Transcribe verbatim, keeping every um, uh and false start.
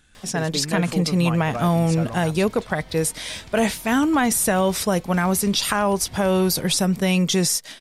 And I just kind of continued my own uh, yoga practice. But I found myself, like when I was in child's pose or something, just